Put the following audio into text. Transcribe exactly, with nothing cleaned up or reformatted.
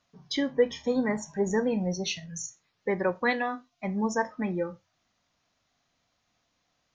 two big famous Brazilian musicians, Pedro Bueno and Mozart Mello.